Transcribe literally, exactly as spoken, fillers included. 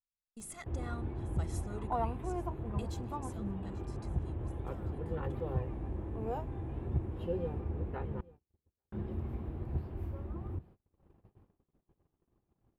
He sat down by slow degrees, 어, 양쪽에서 itching himself out to leave. 아, 그건 안 좋아해. 왜? 전혀 나이